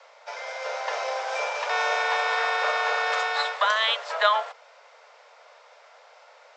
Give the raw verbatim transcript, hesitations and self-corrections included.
Spines don't